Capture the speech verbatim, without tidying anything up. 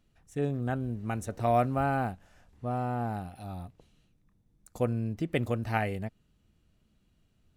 ซึ่งนั่นมันสะท้อนว่าว่าคนที่เป็นคนไทยนะ